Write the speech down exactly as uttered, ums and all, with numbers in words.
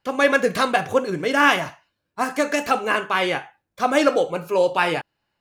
ทำไมมันถึงทำแบบคนอื่นไม่ได้อ่ะอ่ะแค่แค่ทำงานไปอ่ะทำให้ระบบมันโฟลว์ไปอ่ะ